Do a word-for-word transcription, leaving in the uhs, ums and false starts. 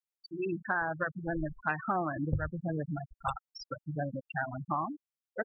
We have Representative Kai Holland, Representative Mike Cox, Representative Carolyn Hong,